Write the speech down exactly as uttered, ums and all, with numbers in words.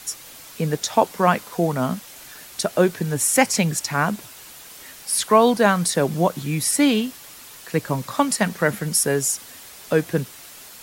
in the top right corner to open the Settings tab, scroll down to What You See, click on Content Preferences, open